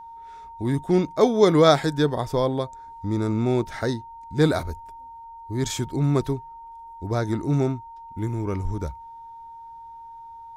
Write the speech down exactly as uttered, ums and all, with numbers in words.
ويكون أول واحد يبعثه الله من الموت حي للأبد، ويرشد أمته وباقي الأمم لنور الهدى.